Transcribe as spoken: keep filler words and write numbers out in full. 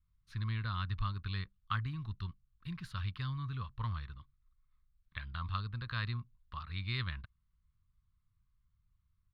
സിനിമയുടെ ആദ്യ ഭാഗത്തിലെ അടിയും കുത്തും എനിക്ക് സഹിക്കാവുന്നതിലും അപ്പുറമായിരുന്നു. രണ്ടാം ഭാഗത്തിൻ്റെ കാര്യം പറയുകയേ വേണ്ട.